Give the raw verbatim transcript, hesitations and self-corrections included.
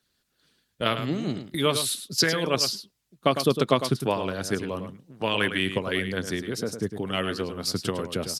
Ja mm, jos seurasi kaksituhattakaksikymmentä vaaleja silloin vaaliviikolla intensiivisesti, kun Arizonassa, Georgiassa